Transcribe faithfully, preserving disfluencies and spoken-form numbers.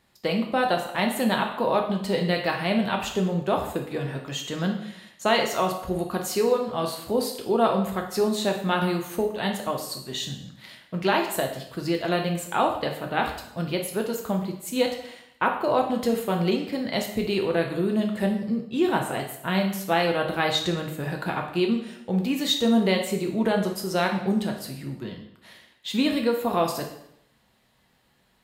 Denkbar, dass einzelne Abgeordnete in der geheimen Abstimmung doch für Björn Höcke stimmen, sei es aus Provokation, aus Frust oder um Fraktionschef Mario Vogt eins auszuwischen. Und gleichzeitig kursiert allerdings auch der Verdacht, und jetzt wird es kompliziert, Abgeordnete von Linken, S P D oder Grünen könnten ihrerseits ein, zwei oder drei Stimmen für Höcke abgeben, um diese Stimmen der C D U dann sozusagen unterzujubeln. Schwierige Voraussetzungen.